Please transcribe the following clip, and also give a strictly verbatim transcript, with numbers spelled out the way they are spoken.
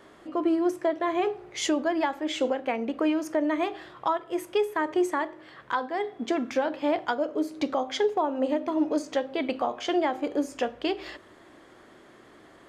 को भी यूज़ करना है, शुगर या फिर शुगर कैंडी को यूज़ करना है। और इसके साथ ही साथ अगर जो ड्रग है अगर उस डिकॉक्शन फॉर्म में है तो हम उस ड्रग के डिकॉक्शन या फिर उस ड्रग के